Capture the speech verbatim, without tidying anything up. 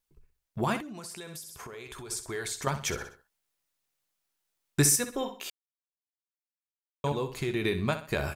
Why do Muslims pray to a square structure? The simple located in Mecca